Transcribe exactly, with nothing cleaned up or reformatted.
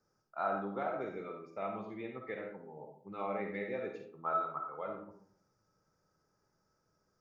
al lugar desde donde estábamos viviendo, que era como una hora y media de Chetumal a Mahahual.